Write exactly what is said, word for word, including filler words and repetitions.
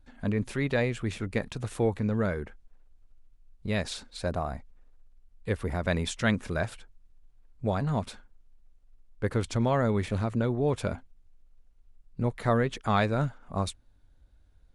and in three days we shall get to the fork in the road." "Yes," said I, "if we have any strength left." "Why not?" "Because tomorrow we shall have no water." "Nor courage either?" asked